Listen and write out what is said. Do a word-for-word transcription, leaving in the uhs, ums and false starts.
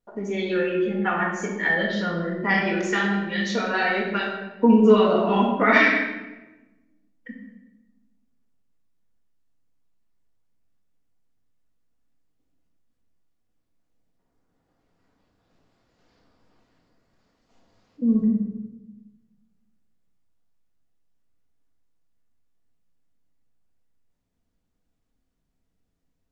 自己有一天早上起来的时候，在邮箱里面收到一份工作的 offer。嗯，